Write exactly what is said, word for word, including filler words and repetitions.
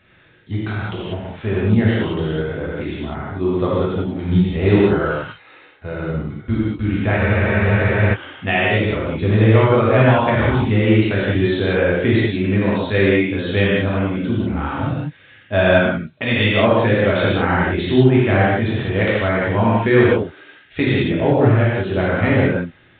je kan toch nog veel meer soorten uh, vis maken. Ik bedoel, dat het natuurlijk niet heel erg um, puritein. Nee, ik denk ook niet. En ik denk ook dat het helemaal geen goed idee is dat je dus uh, vis die in de Middellandse Zee uh, zwemt helemaal niet naartoe moet halen. Um, en ik denk ook, zeker als je naar de historie kijkt, het is een gerecht waar je gewoon veel vis in je over hebt, dat je daar een hele